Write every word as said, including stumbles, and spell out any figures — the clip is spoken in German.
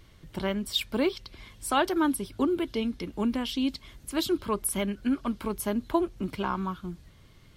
Trends spricht, sollte man sich unbedingt den Unterschied zwischen Prozenten und Prozentpunkten klar machen.